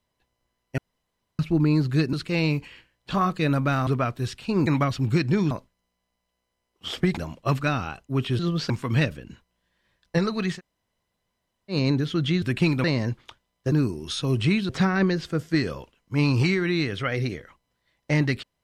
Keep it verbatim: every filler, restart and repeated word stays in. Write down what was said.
And gospel means goodness came talking about, about this king and about some good news. Speaking of God, which is from heaven. And look what he said. And this was Jesus, the kingdom, and the news. So Jesus' time is fulfilled. Meaning here it is right here. And the